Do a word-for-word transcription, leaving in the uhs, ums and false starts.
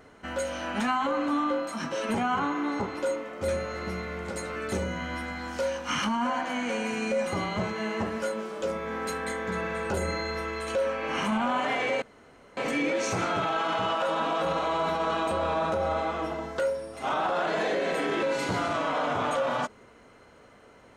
Ramo, Ramo, Hare Hare, Hare Krishna, Hare Krishna.